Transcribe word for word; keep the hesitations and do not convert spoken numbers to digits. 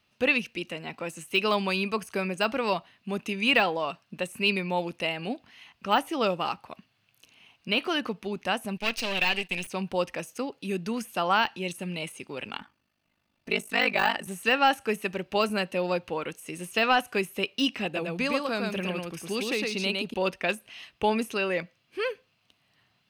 prvih pitanja koja su stigla u moj inbox, koje me zapravo motiviralo da snimim ovu temu, glasilo je ovako. Nekoliko puta sam počela raditi na svom podcastu i odustala jer sam nesigurna. Prije svega, za sve vas koji se prepoznate u ovoj poruci, za sve vas koji ste ikada u bilo kojem trenutku slušajući neki podcast pomislili, hm,